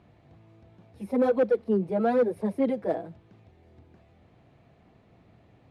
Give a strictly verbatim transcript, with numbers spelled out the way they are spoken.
貴様ごときに邪魔などさせるか。